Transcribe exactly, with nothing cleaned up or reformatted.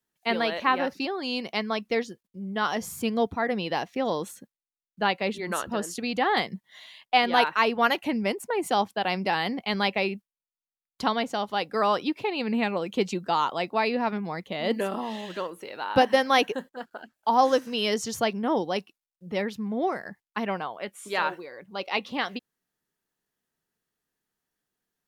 and like it, have yeah. a feeling, and like there's not a single part of me that feels like I should supposed done. to be done. And yeah. like I want to convince myself that I'm done, and like I tell myself like, girl, you can't even handle the kids you got, like why are you having more kids? No, don't say that. But then like all of me is just like, no, like there's more. I don't know, it's yeah. so weird. Like I can't be